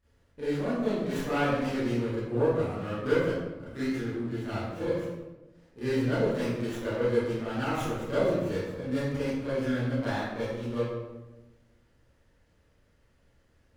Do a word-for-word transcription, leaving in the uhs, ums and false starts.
It is one thing to describe a city with a gorgon or a griffin, a creature who does not exist. It is another thing to discover that the rhinoceros does exist, and then take pleasure in the fact that he looked